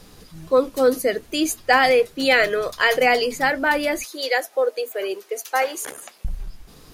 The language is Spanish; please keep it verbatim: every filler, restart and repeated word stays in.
Con concertista de piano al realizar varias giras por diferentes países.